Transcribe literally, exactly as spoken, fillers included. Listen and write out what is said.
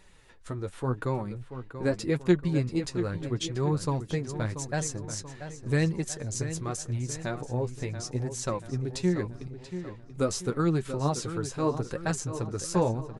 from the foregoing, that if there be an intellect which knows all things by its essence, then its essence must needs have all things in itself immaterially. Thus the early philosophers held that the essence of the soul